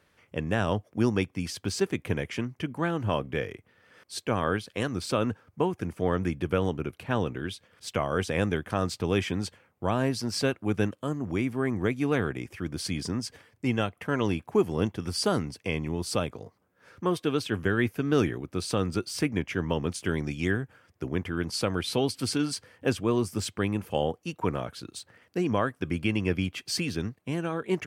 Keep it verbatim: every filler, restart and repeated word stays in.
And now we'll make the specific connection to Groundhog Day. Stars and the sun both inform the development of calendars. Stars and their constellations rise and set with an unwavering regularity through the seasons, the nocturnal equivalent to the sun's annual cycle. Most of us are very familiar with the sun's signature moments during the year, the winter and summer solstices, as well as the spring and fall equinoxes. They mark the beginning of each season and are integral